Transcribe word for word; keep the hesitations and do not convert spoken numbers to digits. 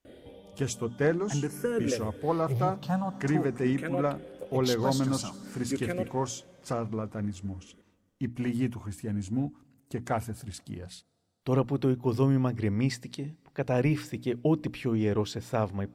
Και στο τέλος, πίσω από όλα αυτά, κρύβεται ύπουλα ο λεγόμενος θρησκευτικός τσαρλατανισμός, η πληγή του χριστιανισμού και κάθε θρησκείας. Τώρα που το οικοδόμημα γκρεμίστηκε, που καταρρίφθηκε ό,τι πιο ιερό σε θαύμα